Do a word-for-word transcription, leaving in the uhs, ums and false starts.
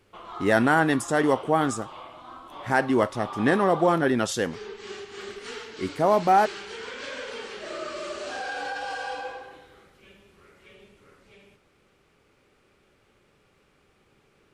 ya nane mstari wa kwanza hadi wa tatu. Neno la Bwana linasema, ikawa baada